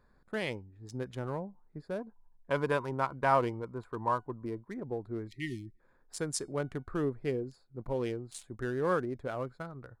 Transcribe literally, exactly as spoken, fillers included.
"Strange, isn't it, General?" he said, evidently not doubting that this remark would be agreeable to his hearers, since it went to prove his, Napoleon's, superiority to Alexander.